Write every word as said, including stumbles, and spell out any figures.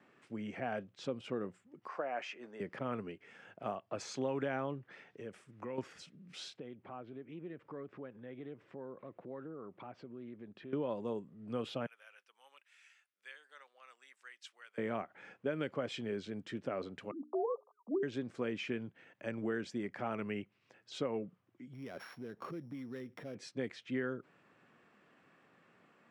we had some sort of crash in the economy, uh, a slowdown, if growth stayed positive, even if growth went negative for a quarter or possibly even two, although no sign of that at the moment, they're going to want to leave rates where they are. Then the question is, in two thousand twenty, where's inflation and where's the economy? So, yes, there could be rate cuts next year.